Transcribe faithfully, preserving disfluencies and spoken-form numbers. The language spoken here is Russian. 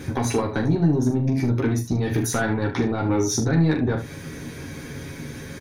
посла Танина незамедлительно провести неофициальное пленарное заседание для